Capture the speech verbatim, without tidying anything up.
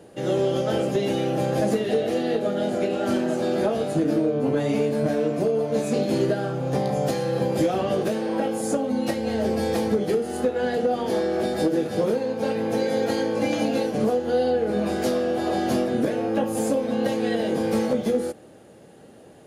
Tro mig själv på min sida. Jag har väntat så länge på just den här dagen, och det är skönt att den äntligen kommer. Väntat så länge på just